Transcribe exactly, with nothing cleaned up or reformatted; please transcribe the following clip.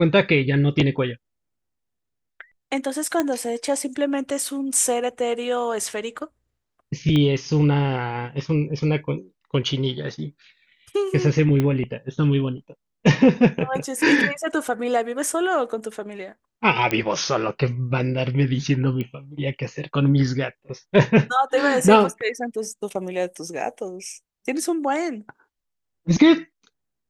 Cuenta que ya no tiene cuello. Entonces, cuando se echa, simplemente es un ser etéreo esférico. Sí, es una, es un, es una con- conchinilla así, que se hace muy bolita, está muy bonito. No manches, ¿y qué dice tu familia? ¿Vives solo o con tu familia? Ah, vivo solo, que va a andarme diciendo mi familia qué hacer con mis gatos. No, te iba a decir, pues, No, ¿qué dicen tus, tu familia de tus gatos? Tienes un buen. es que